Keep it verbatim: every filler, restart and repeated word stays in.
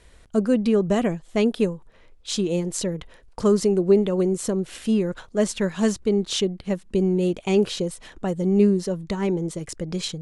"A good deal better, thank you," she answered, closing the window in some fear lest her husband should have been made anxious by the news of Diamond's expedition.